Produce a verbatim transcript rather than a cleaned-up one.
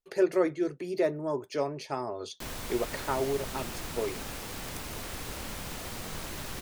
Pêl-droediwr byd-enwog John Charles yw y cawr adfwy.